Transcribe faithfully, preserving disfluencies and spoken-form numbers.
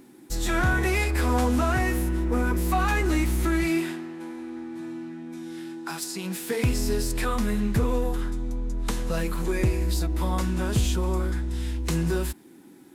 Journey called life, where I'm finally free. I've seen faces come and go, like waves upon the shore. In the